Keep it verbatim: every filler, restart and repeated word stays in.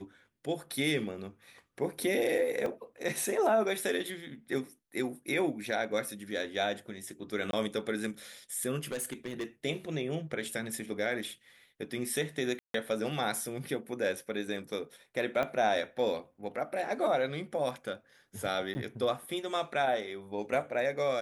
Por quê, mano? Porque eu, é, sei lá, eu gostaria de. Eu, eu, eu já gosto de viajar, de conhecer cultura nova. Então, por exemplo, se eu não tivesse que perder tempo nenhum para estar nesses lugares, eu tenho certeza que eu ia fazer o máximo que eu pudesse. Por exemplo, quero ir pra praia. Pô, vou pra praia agora, não importa, sabe? Eu tô afim de uma praia, eu vou pra praia agora.